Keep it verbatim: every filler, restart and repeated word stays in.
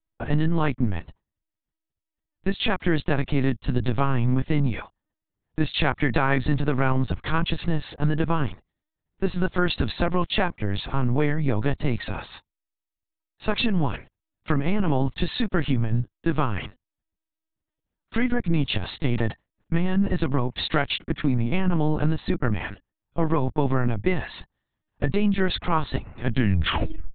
and enlightenment. This chapter is dedicated to the divine within you. This chapter dives into the realms of consciousness and the divine. This is the first of several chapters on where yoga takes us. Section one. From Animal to Superhuman, Divine. Friedrich Nietzsche stated, "Man is a rope stretched between the animal and the Superman, a rope over an abyss, a dangerous crossing, a danger."